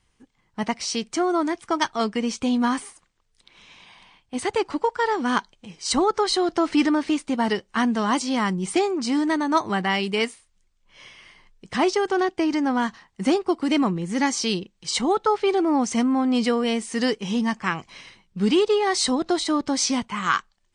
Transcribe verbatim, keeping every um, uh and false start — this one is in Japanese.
私、長野夏子がお送りしています。えさて、ここからは、ショートショートフィルムフェスティバル&アジアにせんじゅうななの話題です。会場となっているのは、全国でも珍しいショートフィルムを専門に上映する映画館、ブリリアショートショートシアター。